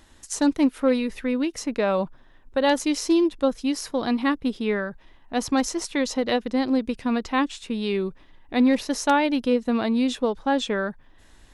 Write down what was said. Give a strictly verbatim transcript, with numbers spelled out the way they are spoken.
something for you three weeks ago, but as you seemed both useful and happy here, as my sisters had evidently become attached to you, and your society gave them unusual pleasure,